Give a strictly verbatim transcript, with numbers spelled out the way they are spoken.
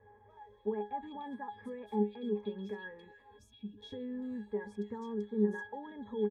where everyone's up for it and anything goes. Booze, dirty dancing and that all-important